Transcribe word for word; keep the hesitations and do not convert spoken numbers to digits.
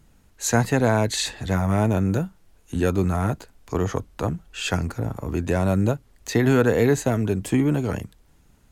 Satyaraj Ramananda, Yadunat, Purushottam, Shankara og Vidyananda tilhørte alle sammen den tyvende gren.